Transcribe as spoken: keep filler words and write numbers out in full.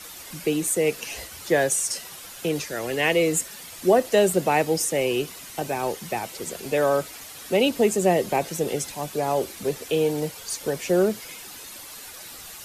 basic just intro, and that is, what does the Bible say about baptism? There are many places that baptism is talked about within Scripture,